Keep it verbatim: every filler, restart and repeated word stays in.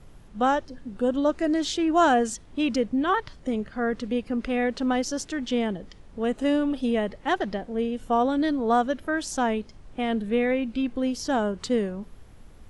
But, good-looking as she was, he did not think her to be compared to my sister Janet, with whom he had evidently fallen in love at first sight, and very deeply so, too.